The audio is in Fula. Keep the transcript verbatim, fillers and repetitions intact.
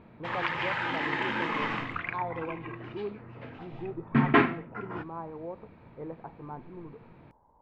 nokal goto ngal wi'etede ayre wonde ko ɗooli ɗi duuɓi ha kurmi maayo woto e less asaman ɗumnuɗo